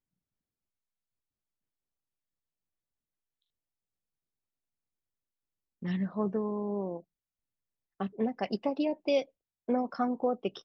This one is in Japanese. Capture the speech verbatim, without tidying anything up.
なるほど。あ、なんかイタリアって、の観光って聞